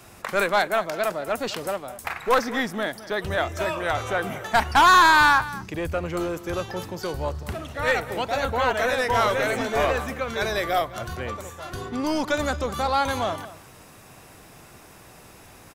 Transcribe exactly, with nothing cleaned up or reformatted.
Peraí, vai, agora vai, agora vai, agora fechou, agora vai. Português, man, check me out, check me out, check me out. Queria estar no Jogo da Estrela, conto com seu voto. Ei, conta é bom, o cara é legal, o cara é legal. O cara é legal. Na frente. Nu, cadê minha touca? Tá lá, né, mano?